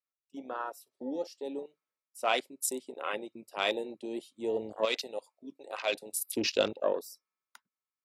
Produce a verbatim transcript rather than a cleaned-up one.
Die Maas-Ruhr-Stellung zeichnet sich in einigen Teilen durch ihren heute noch guten Erhaltungszustand aus.